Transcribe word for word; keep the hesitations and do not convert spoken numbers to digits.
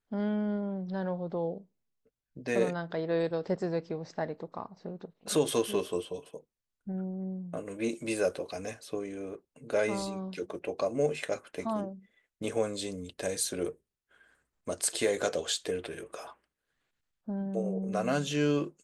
うーん、なるほど。そので、なんかいろいろ手続きをしたりとか、そういう時そうそうそうに。そうそうそう。うーん。あの、ビ、ビザとかね、そういう外人あ局とかも比較あ、的はい。日本人に対する、まあ、付き合い方を知ってるというか、うーもうん。70